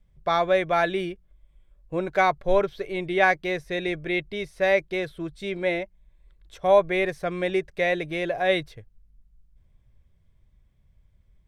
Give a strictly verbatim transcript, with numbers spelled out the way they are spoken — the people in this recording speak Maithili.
पाबयवाली, हुनका फोर्ब्स इंडिया के सेलिब्रिटी सए के सूचीमे छओ बेर सम्मिलित कयल गेल अछि।